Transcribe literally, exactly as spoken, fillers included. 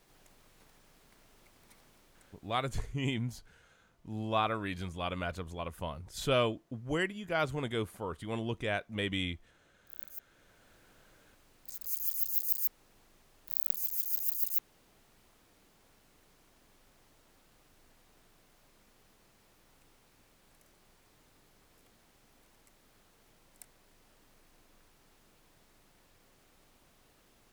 A lot of teams, a lot of regions, a lot of matchups, a lot of fun. So where do you guys want to go first? You want to look at maybe